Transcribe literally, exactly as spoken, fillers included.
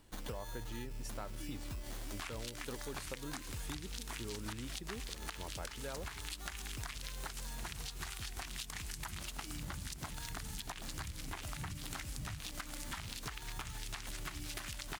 troca de estado físico. Então, trocou de estado físico, virou líquido, uma parte dela.